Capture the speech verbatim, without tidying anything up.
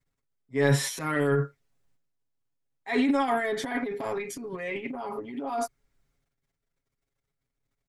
Yes, sir. Hey, you know I ran track in Poly too, man. You know, you know I